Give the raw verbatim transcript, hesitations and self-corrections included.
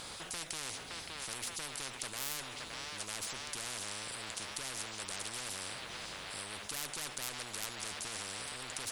के फरिश्तों के तमाम मनासिब क्या हैं, उनकी क्या जिम्मेदारियाँ हैं, वो क्या क्या काम अंजाम देते हैं, उनके